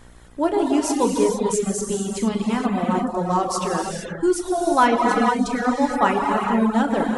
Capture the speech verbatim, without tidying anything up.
What a useful gift this must be to an animal like the lobster, whose whole life is one terrible fight after another.